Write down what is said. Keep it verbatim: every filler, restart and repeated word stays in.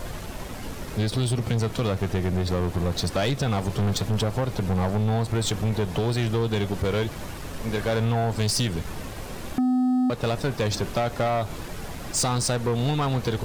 Destul de surprinzător dacă te gândești la lucrul acesta. Aici n-a avut un meci atunci foarte bun. A avut nouăsprezece puncte, douăzeci și două de recuperări, dintre care nouă ofensive. Poate la fel te aștepta ca Suns să aibă mult mai multe recuperări.